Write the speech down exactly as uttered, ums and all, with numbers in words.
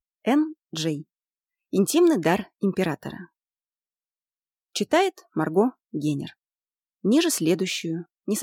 Н. Джей. Интимный дар императора. Читает Марго Генер. Ниже следующую